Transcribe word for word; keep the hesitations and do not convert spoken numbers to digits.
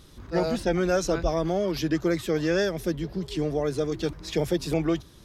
Et en plus, ça menace apparemment. J'ai des collègues survirés en fait, du coup, qui vont voir les avocats parce qu'en fait, ils ont bloqué